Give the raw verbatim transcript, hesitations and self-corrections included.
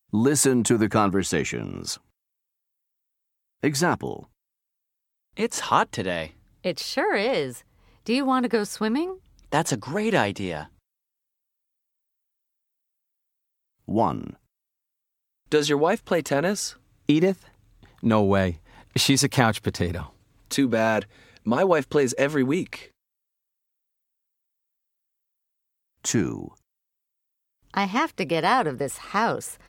Listen to the conversations. Example. It's hot today. It sure is. Do you want to go swimming? That's a great idea. one. Does your wife play tennis? Edith? No way. She's a couch potato. Too bad. My wife plays every week. two. I have to get out of this house.